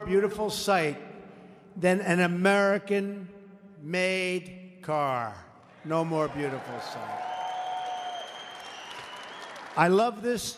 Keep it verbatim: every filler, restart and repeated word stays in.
beautiful sight than an American-made car. No more beautiful sight. I love this